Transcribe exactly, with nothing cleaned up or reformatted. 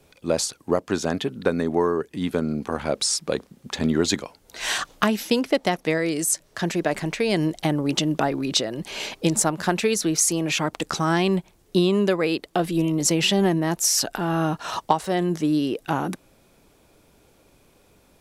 less represented than they were even perhaps like ten years ago? I think that that varies country by country and, and region by region. In some countries, we've seen a sharp decline in the rate of unionization, and that's uh, often the uh,